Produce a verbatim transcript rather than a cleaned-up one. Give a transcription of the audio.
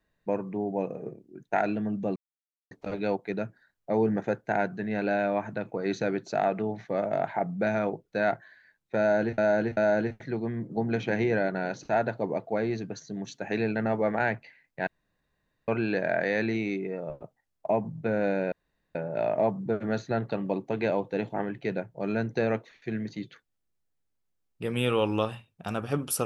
برضو ب- تعلم البلطجة وكده. أول ما فتح على الدنيا لقى واحدة كويسة بتساعده فحبها وبتاع. فقالت قالت له جم- جملة شهيرة: أنا أساعدك أبقى كويس بس مستحيل إن أنا أبقى معاك. يعني اختار لعيالي آه، أب آه، أب مثلا كان بلطجي أو تاريخه عامل كده. ولا أنت إيه رأيك في فيلم تيتو؟ جميل والله، انا بحب بصراحة